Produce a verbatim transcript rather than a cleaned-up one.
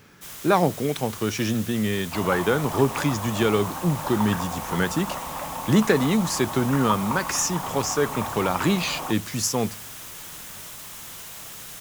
La rencontre entre Xi Jinping et Joe Biden, reprise du dialogue ou comédie diplomatique. L'Italie, où s'est tenu un maxi-procès contre la riche et puissante